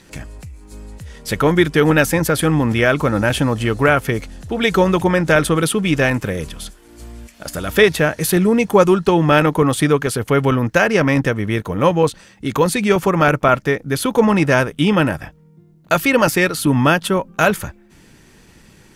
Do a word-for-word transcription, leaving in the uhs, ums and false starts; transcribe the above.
Se convirtió en una sensación mundial cuando National Geographic publicó un documental sobre su vida entre ellos. Hasta la fecha, es el único adulto humano conocido que se fue voluntariamente a vivir con lobos y consiguió formar parte de su comunidad y manada. Afirma ser su macho alfa.